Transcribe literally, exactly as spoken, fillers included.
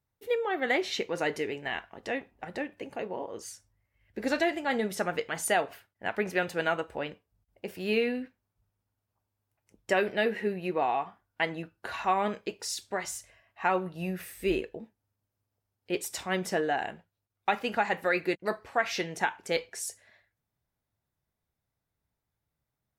even in my relationship, was I doing that? I don't, I don't think I was. Because I don't think I knew some of it myself. And that brings me on to another point. If you don't know who you are and you can't express how you feel, it's time to learn. I think I had very good repression tactics.